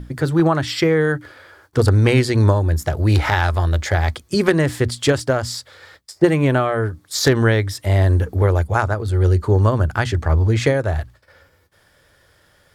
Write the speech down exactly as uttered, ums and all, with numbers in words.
because we want to share those amazing moments that we have on the track, even if it's just us sitting in our sim rigs and we're like, wow, that was a really cool moment. I should probably share that.